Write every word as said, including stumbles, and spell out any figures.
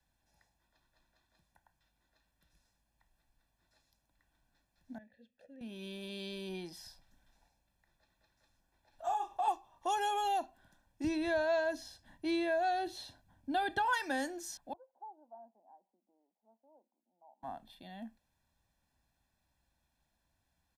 No, because please. Oh, oh, oh, no, no. Yes, yes. No diamonds. What does Cloud of Anything actually do? Because I feel like not much, you know.